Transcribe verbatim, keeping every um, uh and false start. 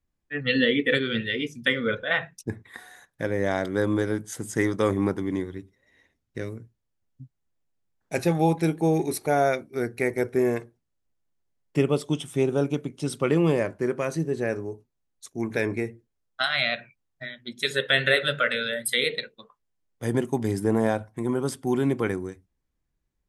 मिल जाएगी, तेरे को भी मिल जाएगी, चिंता क्यों करता है। अरे यार मैं मेरे स- सही बताऊं हिम्मत भी नहीं हो रही। क्या हुआ? अच्छा वो तेरे को उसका अ, क्या कहते हैं, तेरे पास कुछ फेयरवेल के पिक्चर्स पड़े हुए हैं यार, तेरे पास ही थे शायद वो, स्कूल टाइम के। हाँ यार, पिक्चर से पेन ड्राइव में पड़े हुए हैं, चाहिए तेरे को? भाई मेरे को भेज देना यार, क्योंकि मेरे पास पूरे नहीं पड़े हुए।